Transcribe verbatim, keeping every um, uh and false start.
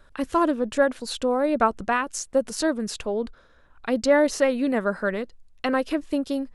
I thought of a dreadful story about the bats that the servants told. I dare say you never heard it, and I kept thinking,